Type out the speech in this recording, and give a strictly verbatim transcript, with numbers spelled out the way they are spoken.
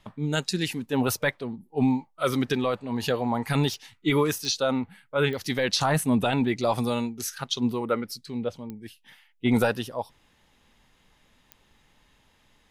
Natürlich mit dem Respekt um, um, also mit den Leuten um mich herum. Man kann nicht egoistisch dann, weiß ich, auf die Welt scheißen und seinen Weg laufen, sondern das hat schon so damit zu tun, dass man sich gegenseitig auch